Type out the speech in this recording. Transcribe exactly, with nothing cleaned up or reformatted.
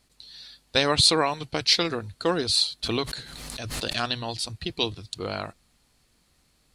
They were surrounded by children, curious to look at the animals and people that were